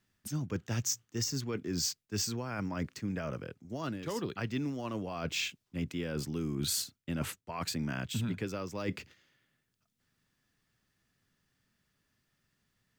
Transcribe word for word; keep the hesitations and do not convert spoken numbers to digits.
No, but that's this is what is this is why I'm like tuned out of it. One is totally. I didn't want to watch Nate Diaz lose in a boxing match mm-hmm. because I was like,